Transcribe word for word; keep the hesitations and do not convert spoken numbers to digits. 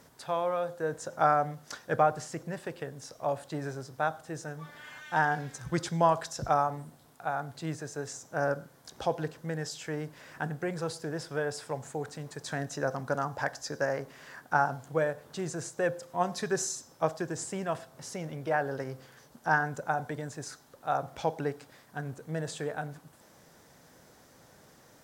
Torah that um, about the significance of Jesus' baptism, and which marked um, um, Jesus' uh, public ministry. And it brings us to this verse from fourteen to twenty that I'm going to unpack today, um, where Jesus stepped onto this onto the scene of scene in Galilee, and uh, begins his uh, public and ministry. And